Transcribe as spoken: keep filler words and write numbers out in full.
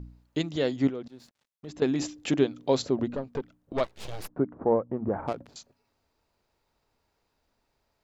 In their eulogies, Mister Lee's children also recounted what she stood for in their hearts.